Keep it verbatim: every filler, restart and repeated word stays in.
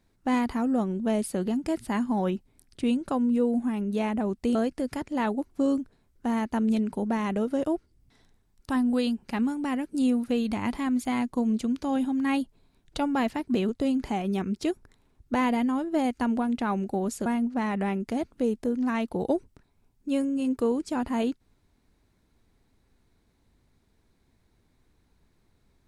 và thảo luận về sự gắn kết xã hội, chuyến công du hoàng gia đầu tiên với tư cách là quốc vương và tầm nhìn của bà đối với Úc. Toàn Quyền cảm ơn bà rất nhiều vì đã tham gia cùng chúng tôi hôm nay. Trong bài phát biểu tuyên thệ nhậm chức, bà đã nói về tầm quan trọng của sự quan và đoàn kết vì tương lai của Úc. Nhưng nghiên cứu cho thấy